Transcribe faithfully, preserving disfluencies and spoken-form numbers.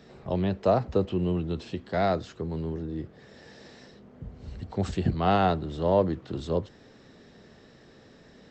aumentar tanto o número de notificados como o número de, de confirmados, óbitos, óbitos.